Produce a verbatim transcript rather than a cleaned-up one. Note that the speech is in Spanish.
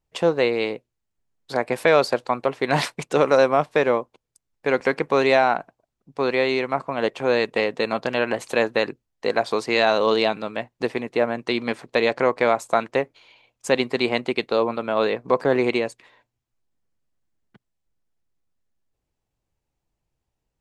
hecho de, o sea, qué feo ser tonto al final y todo lo demás, pero, pero creo que podría, podría ir más con el hecho de, de, de no tener el estrés del, de la sociedad odiándome, definitivamente, y me afectaría creo que bastante ser inteligente y que todo el mundo me odie. ¿Vos qué elegirías?